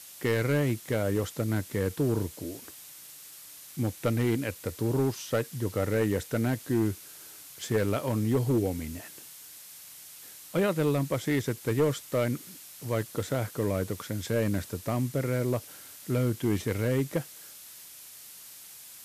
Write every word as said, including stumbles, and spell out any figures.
näkee reikää, josta näkee Turkuun. Mutta niin, että Turussa, joka reiästä näkyy, siellä on jo huominen. Ajatellaanpa siis, että jostain, vaikka sähkölaitoksen seinästä Tampereella, löytyisi reikä,